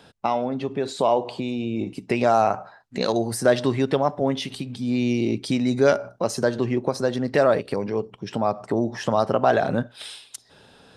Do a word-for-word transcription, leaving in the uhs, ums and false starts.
aonde o pessoal que, que tem a, tem a o Cidade do Rio tem uma ponte que, que, que liga a cidade do Rio com a cidade de Niterói, que é onde eu costumava, que eu costumava trabalhar, né?